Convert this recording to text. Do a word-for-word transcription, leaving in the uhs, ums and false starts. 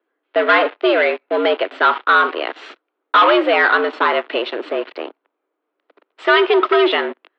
The right theory will make itself obvious. Always err on the side of patient safety. So in conclusion,